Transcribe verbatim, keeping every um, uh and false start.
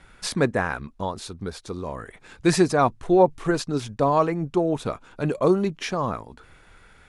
"Yes, madame," answered Mister Lorry. "This is our poor prisoner's darling daughter, and only child."